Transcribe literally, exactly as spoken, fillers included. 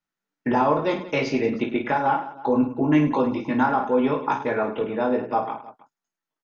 La orden es identificada con un incondicional apoyo hacia la autoridad del Papa.